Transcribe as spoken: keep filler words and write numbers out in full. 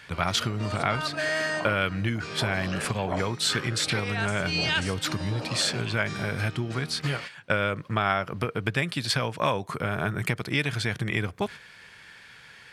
de waarschuwingen uit. Uh, nu zijn vooral Joodse instellingen en de Joodse communities uh, zijn uh, het doelwit. Ja. Uh, maar be- bedenk je het zelf ook, uh, en ik heb het eerder gezegd in een eerdere podcast.